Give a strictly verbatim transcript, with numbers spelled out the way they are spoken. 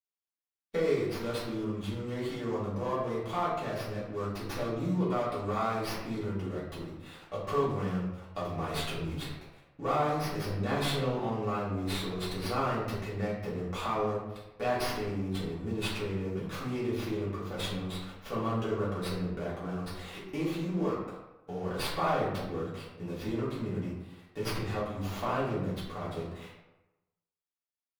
Hey, it's Leslie Odom Junior here on the Broadway Podcast Network to tell you about the Rise Theater Directory, a program of Maestro Music. Rise is a national online resource designed to connect and empower backstage and administrative and creative theater professionals from underrepresented backgrounds. If you work or aspire to work in the theater community, this can help you find your next project